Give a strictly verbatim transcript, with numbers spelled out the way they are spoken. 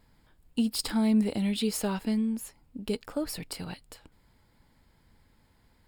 Each time the energy softens, get closer to it.